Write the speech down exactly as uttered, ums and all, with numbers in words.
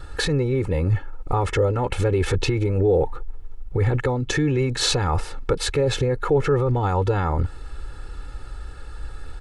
In the evening, after a not very fatiguing walk, we had gone two leagues south, but scarcely a quarter of a mile down.